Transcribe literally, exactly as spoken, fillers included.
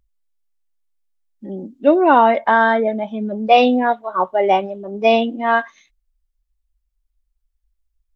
Ừm, đúng rồi, ờ, dạo này thì mình đang, ơ, vừa học vừa làm thì mình đang, ơ